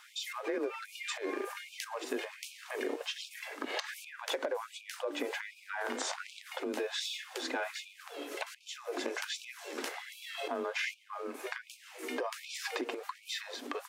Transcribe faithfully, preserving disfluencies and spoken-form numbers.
unable to watch the video, maybe watch this video. Check out our blockchain trading plans through this this guys here. It looks interesting. I'm not sure I'm done taking quizzes, but